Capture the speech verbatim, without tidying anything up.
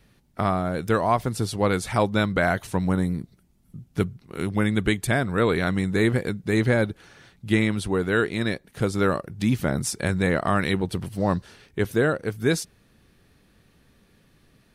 uh, their offense is what has held them back from winning the winning the Big Ten. Really, I mean they've they've had games where they're in it because of their defense and they aren't able to perform. If they're if this